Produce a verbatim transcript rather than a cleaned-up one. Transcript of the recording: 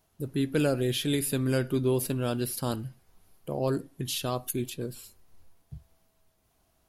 The people are racially similar to those in Rajasthan, tall with sharp features.